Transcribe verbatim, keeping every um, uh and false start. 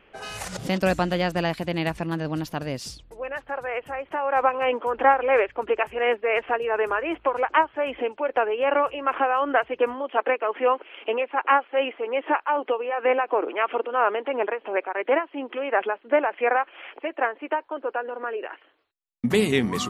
Centro de pantallas de la E G T, Nerea Fernández, buenas tardes. Buenas tardes. A esta hora van a encontrar leves complicaciones de salida de Madrid por la A seis en Puerta de Hierro y Majadahonda, así que mucha precaución en esa A seis, en esa autovía de La Coruña. Afortunadamente, en el resto de carreteras, incluidas las de la Sierra, se transita con total normalidad. B M